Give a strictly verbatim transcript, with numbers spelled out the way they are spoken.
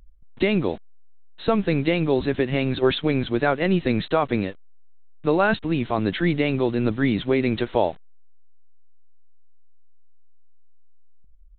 Dangle. Something dangles if it hangs or swings without anything stopping it. The last leaf on the tree dangled in the breeze waiting to fall.